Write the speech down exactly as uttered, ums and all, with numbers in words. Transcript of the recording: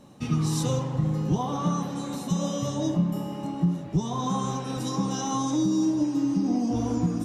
So wonderful, wonderful,